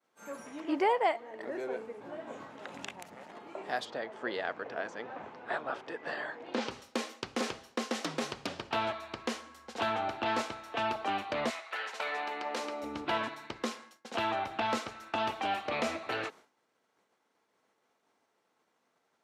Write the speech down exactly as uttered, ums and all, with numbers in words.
You did it. I did it. Hashtag free advertising. I left it there.